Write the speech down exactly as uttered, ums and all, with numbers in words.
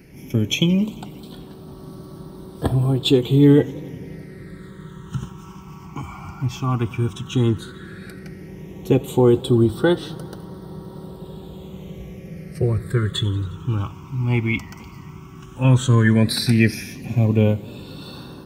thirteen. And I check here. I saw that you have to change tap for it to refresh. For thirteen. Well, maybe also you want to see if how the